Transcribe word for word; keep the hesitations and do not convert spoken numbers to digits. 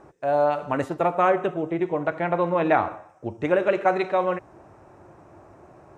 മണിച്ചിത്രത്താഴിട്ട് പൂട്ടിയിട്ട് കൊണ്ടുവയ്ക്കേണ്ടതൊന്നുമല്ല. കുട്ടികൾ കളിക്കാതിരിക്കാൻ വേണ്ടി